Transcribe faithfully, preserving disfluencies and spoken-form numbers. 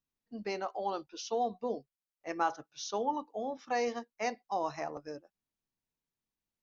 Paasmomminten binne oan in persoan bûn en moatte persoanlik oanfrege en ôfhelle wurde.